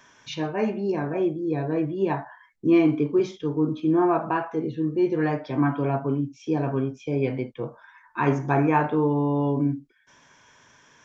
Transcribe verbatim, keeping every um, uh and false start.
Diceva vai via, vai via, vai via. Niente, questo continuava a battere sul vetro, lei ha chiamato la polizia, la polizia gli ha detto hai sbagliato